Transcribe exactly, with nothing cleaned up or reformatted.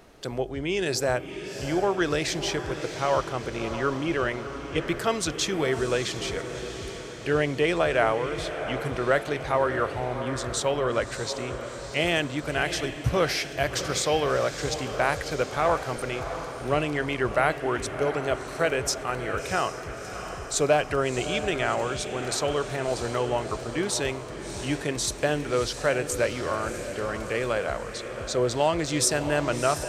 And what we mean is that your relationship with the power company and your metering, it becomes a two-way relationship. During daylight hours, you can directly power your home using solar electricity, and you can actually push extra solar electricity back to the power company, running your meter backwards, building up credits on your account. So that during the evening hours, when the solar panels are no longer producing, you can spend those credits that you earned during daylight hours. So as long as you send them enough